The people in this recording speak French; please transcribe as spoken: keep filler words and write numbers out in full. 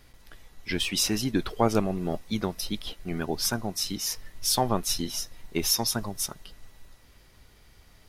Je suis saisi de trois amendements identiques, numéros cinquante-six, cent vingt-six et cent cinquante-cinq.